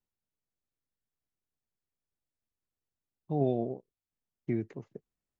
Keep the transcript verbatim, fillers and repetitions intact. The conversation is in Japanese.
そう、優等生。